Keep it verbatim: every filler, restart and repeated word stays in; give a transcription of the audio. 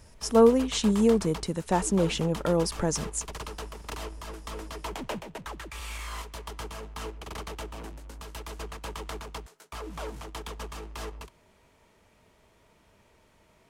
Slowly, she yielded to the fascination of Earl's presence.